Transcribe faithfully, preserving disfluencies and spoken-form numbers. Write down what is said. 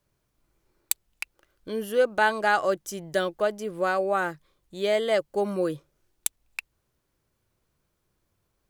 Nzue banga oti dan Cote d'Ivoire wa yɛlɛ komoe.